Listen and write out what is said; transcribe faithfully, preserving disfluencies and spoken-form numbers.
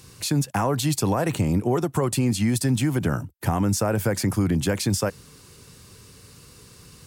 allergies to lidocaine or the proteins used in Juvederm. Common side effects include injection site.